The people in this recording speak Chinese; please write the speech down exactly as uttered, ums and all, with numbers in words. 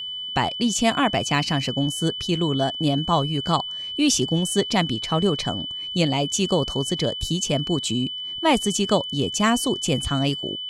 百一千二百家上市公司披露了年报预告，预喜公司占比超六成，引来机构投资者提前布局，外资机构也加速建仓 A 股。